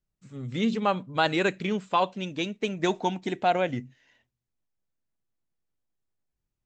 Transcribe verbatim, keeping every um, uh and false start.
vir de uma maneira triunfal que ninguém entendeu como que ele parou ali.